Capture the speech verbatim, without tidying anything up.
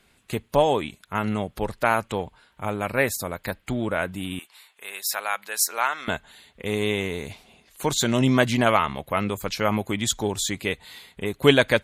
che poi hanno portato all'arresto, alla cattura di eh, Salah Abdeslam. E forse non immaginavamo, quando facevamo quei discorsi, che eh, quella cattura